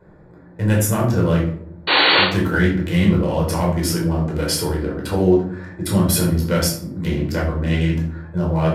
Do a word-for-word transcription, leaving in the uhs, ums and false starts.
And that's not to like degrade the game at all. It's obviously one of the best stories ever told. It's one of Sony's best games ever made, and a lot of